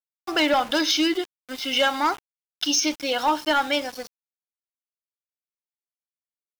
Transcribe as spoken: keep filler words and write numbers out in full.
tombé dans le sud, Monsieur Germain, qui s'était renfermé dans cette